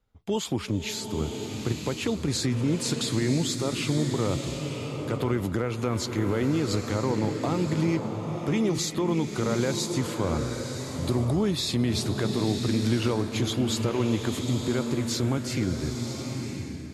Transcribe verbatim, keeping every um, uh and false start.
послушничества предпочел присоединиться к своему старшему брату, который в гражданской войне за корону Англии принял сторону короля Стефана. Другой, семейство которого принадлежало к числу сторонников императрицы Матильды,